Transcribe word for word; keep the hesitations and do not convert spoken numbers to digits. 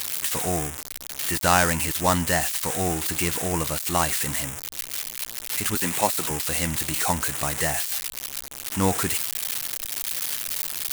for all, desiring his one death for all to give all of us life in him. It was impossible for him to be conquered by death, nor could he